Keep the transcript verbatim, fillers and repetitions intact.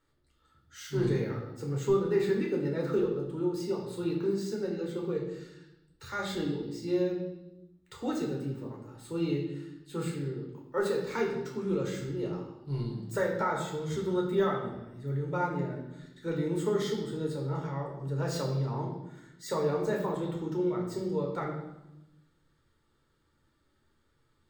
是这样，怎么说呢？那是那个年代特有的独有性，所以跟现在这个社会，它是有一些脱节的地方的。所以就是，而且他已经出狱了十年了。嗯，在大雄失踪的第二年，也就是零八年，这个邻村十五岁的小男孩，我们叫他小杨。小杨在放学途中啊，经过大。